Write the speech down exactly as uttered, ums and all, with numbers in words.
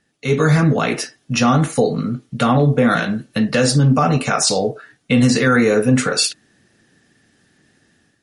Abraham White, John Fulton, Donald Barron, and Desmond Bonnycastle in his area of interest.